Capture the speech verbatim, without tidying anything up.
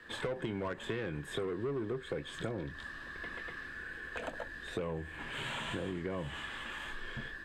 sculpting marks in, so it really looks like stone. So there you go.